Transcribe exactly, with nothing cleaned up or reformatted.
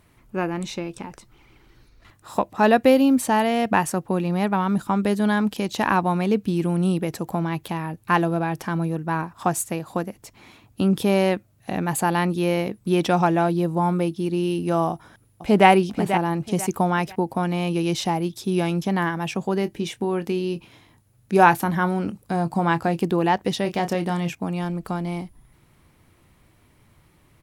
زدن شرکت. خب حالا بریم سر بسا پلیمر و من میخوام بدونم که چه عوامل بیرونی به تو کمک کرد علاوه بر تمایل و خواسته خودت. اینکه مثلا یه یه جا حالا یه وام بگیری یا پدری پدر، مثلا پدر، کسی پدر. کمک بکنه یا یه شریکی، یا اینکه نه همشو خودت پیش بردی، یا اصلا همون کمک‌هایی که دولت به شرکت‌های دانش بنیان میکنه.